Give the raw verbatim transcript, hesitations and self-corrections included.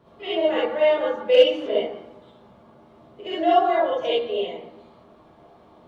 In my grandma's basement, because nowhere will take me in.